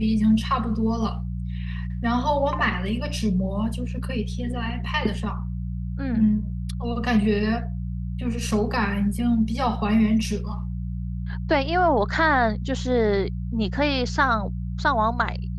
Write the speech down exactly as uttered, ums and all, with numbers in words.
已经差不多了。然后我买了一个纸膜，就是可以贴在 iPad 上。嗯，嗯，我感觉就是手感已经比较还原纸了。对，因为我看就是你可以上上网买